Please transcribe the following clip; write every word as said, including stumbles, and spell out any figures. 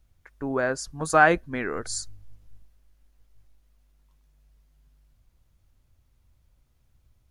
to as mosaic mirrors.